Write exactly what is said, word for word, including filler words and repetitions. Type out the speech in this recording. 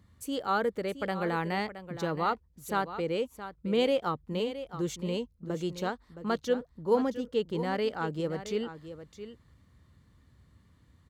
கடைசி ஆறு திரைப்படங்களான ஜவாப், சாத் பெரே, மேரே ஆப்னே, துஷ்னே, பகீச்சா மற்றும் கோமதி கே கினாரே ஆகியவற்றில்.